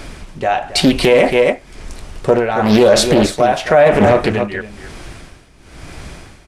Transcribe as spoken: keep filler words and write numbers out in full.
.tk, put it on a U S B flash drive and hook it into your